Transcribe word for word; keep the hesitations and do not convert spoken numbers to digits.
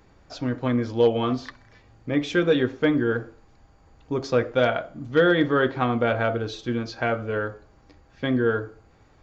when you're playing these low ones, make sure that your finger looks like that. Very, very common bad habit is students have their finger